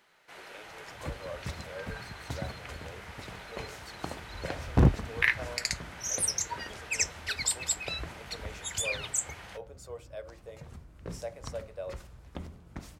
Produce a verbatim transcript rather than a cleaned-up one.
Open source everything. The second psychedelic